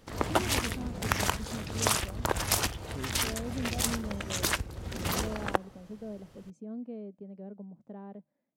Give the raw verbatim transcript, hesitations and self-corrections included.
El concepto de la exposición, que tiene que ver con mostrar